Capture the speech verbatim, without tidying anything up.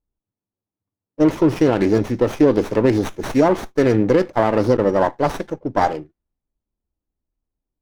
Els funcionaris en situació de serveis especials tenen dret a la reserva de la plaça que ocuparen.